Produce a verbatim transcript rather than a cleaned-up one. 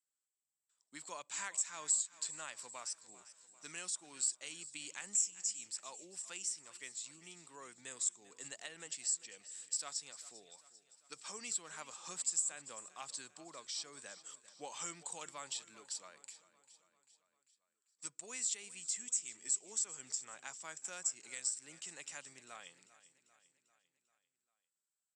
We've got a packed house tonight for basketball. The middle school's A, B and C teams are all facing off against Union Grove Middle School in the elementary gym starting at four. The Ponies won't have a hoof to stand on after the Bulldogs show them what home court advantage looks like. The boys J V two team is also home tonight at five thirty against Lincoln Academy Lion.